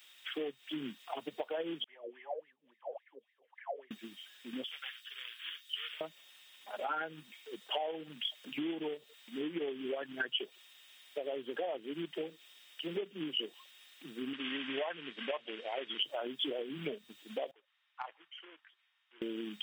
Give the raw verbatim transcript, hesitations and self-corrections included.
fourteen. Apopakais, rand, pound, euro, medio yuan yacho. Takaizoka zilipo, kingoti hizo. Yuan ni Zimbabwe, haizo, haizo, haizo, Zimbabwe. I would